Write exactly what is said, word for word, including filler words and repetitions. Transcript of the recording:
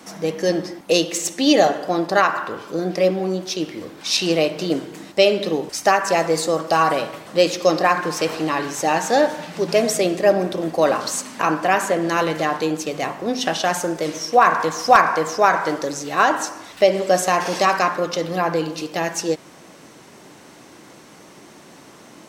de când expiră contractul între municipiu și Retim pentru stația de sortare, deci contractul se finalizează, putem să intrăm într-un colaps. Am tras semnale de atenție de acum și așa suntem foarte, foarte, foarte întârziați, pentru că s-ar putea ca procedura de licitație